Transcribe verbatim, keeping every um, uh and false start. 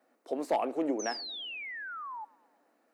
ผมสอนคุณอยู่นะ